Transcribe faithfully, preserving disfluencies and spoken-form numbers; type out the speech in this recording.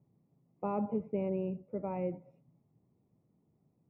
Bob Pisani provides